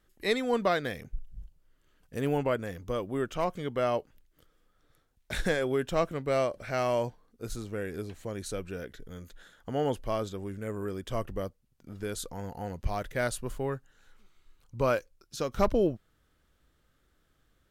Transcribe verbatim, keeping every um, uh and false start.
anyone by name, anyone by name. But we were talking about, we were talking about how this is very, this is a funny subject, and I'm almost positive we've never really talked about this on on a podcast before. But so a couple,